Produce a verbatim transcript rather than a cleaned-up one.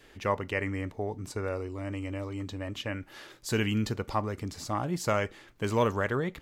job of getting the importance of early learning and early intervention sort of into the public and society. So there's a lot of rhetoric,